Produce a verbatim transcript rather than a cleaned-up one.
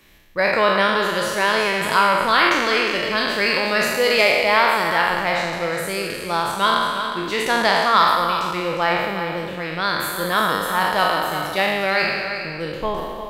Record numbers of Australians are applying to leave the country. Almost thirty-eight thousand applications were received last month, with just under half wanting to be away for more than three months. The numbers have doubled since January.